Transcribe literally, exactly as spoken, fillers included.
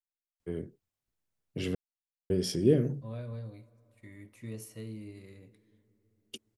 Euh, je vais essayer, hein. Ouais, ouais, oui. Tu, tu essayes et